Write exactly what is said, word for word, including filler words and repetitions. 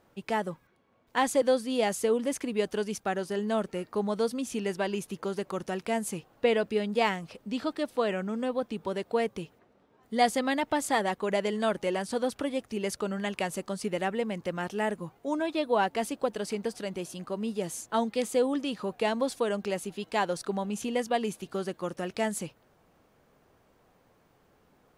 Hace dos días, Seúl describió otros disparos del norte como dos misiles balísticos de corto alcance, pero Pyongyang dijo que fueron un nuevo tipo de cohete. La semana pasada, Corea del Norte lanzó dos proyectiles con un alcance considerablemente más largo. Uno llegó a casi cuatrocientas treinta y cinco millas, aunque Seúl dijo que ambos fueron clasificados como misiles balísticos de corto alcance.